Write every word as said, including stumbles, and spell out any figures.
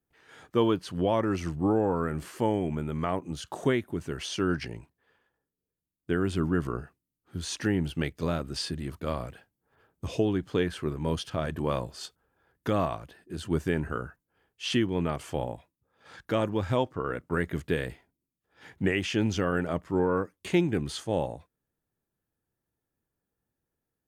though its waters roar and foam and the mountains quake with their surging. There is a river whose streams make glad the city of God, the holy place where the Most High dwells. God is within her. She will not fall. God will help her at break of day. Nations are in uproar. Kingdoms fall.